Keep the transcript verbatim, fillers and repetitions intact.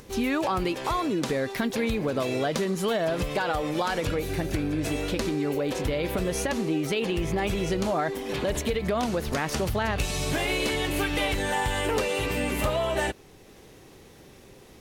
You on the all-new Bear Country where the legends live. Got a lot of great country music kicking your way today from the seventies, eighties, nineties, and more. Let's get it going with Rascal Flatts. Praying for daylight, waiting for that.